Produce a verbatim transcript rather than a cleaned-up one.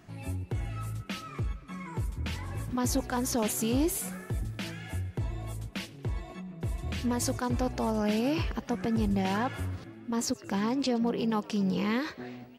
Masukkan sosis, masukkan totole atau penyedap, masukkan jamur inokinya,